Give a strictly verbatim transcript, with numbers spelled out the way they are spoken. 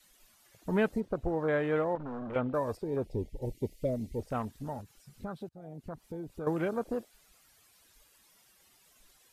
Om jag tittar på vad jag gör av med under en dag så är det typ åttiofem procent mat. Kanske tar jag en kaffe ute och relativt